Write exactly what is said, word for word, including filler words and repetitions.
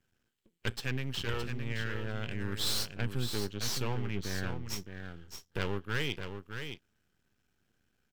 attending shows attending in the area, in the and there were, and I feel like there were just so many bands, so many bands that were great. That were great.